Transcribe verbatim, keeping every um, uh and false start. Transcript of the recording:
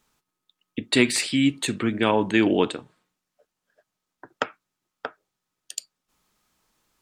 It takes heat to bring out the order.